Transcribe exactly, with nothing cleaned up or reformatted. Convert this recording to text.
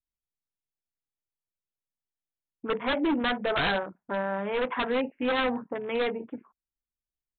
بتحبي المادة بقى فهي بتحببك فيها ومهتمية بيكي.